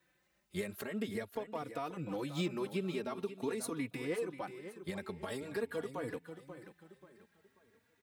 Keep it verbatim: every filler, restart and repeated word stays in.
என் friend எப்ப பார்த்தாலும் நொய்யி நொய்யின்னு ஏதாவது குறை சொல்லிட்டே இருப்பான். எனக்கு பயங்கர கடுப்பாயிடும்.